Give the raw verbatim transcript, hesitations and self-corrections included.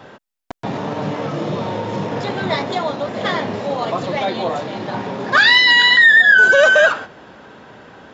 这个软件我都看过，几百年前的。